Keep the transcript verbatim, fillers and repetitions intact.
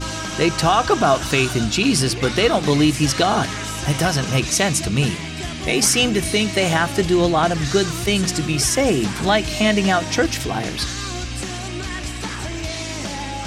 They talk about faith in Jesus, but they don't believe He's God. That doesn't make sense to me. They seem to think they have to do a lot of good things to be saved, like handing out church flyers.